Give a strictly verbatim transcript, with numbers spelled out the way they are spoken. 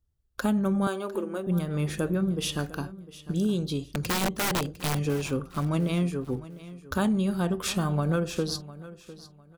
kandi n'omwanya ogurimu ebinyamaishwa by'omu bishaka bingi nk'entare, enjojo hamwe n'enjubu kandi niyo harikushangwa n'orushozi.